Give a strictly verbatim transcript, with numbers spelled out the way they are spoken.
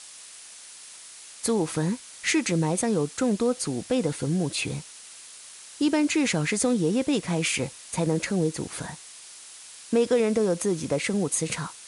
祖坟是指埋葬有众多祖辈的坟墓群，一般至少是从爷爷辈开始才能称为祖坟。每个人都有自己的生物磁场，